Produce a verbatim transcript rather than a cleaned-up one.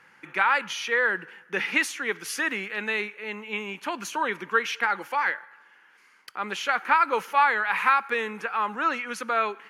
The guide shared the history of the city, and they and, and he told the story of the Great Chicago Fire. Um, the Chicago Fire happened, um, really, it was about